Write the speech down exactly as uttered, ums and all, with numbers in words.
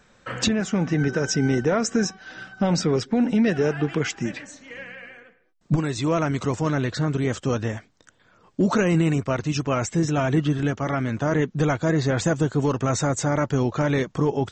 Cine sunt invitații mei de astăzi, am să vă spun imediat după știri. Bună ziua, la microfon Alexandru Eftode. Ucrainenii participă astăzi la alegerile parlamentare, de la care se așteaptă că vor plasa țara pe o cale pro-occidentală.